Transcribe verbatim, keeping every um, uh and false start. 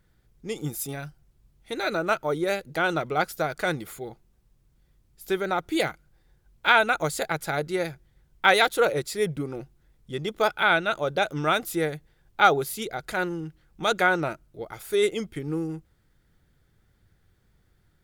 ne nsia. Hena na na ɔyɛ Ghana Black Star kandifoɔ? Stephen Appiah a na ɔhyɛ atadeɛ a yɛatwerɛ akyire du no yɛ nipa a na ɔda mmeranteɛ a wosi akan ma Ghana wɔ afe mpenu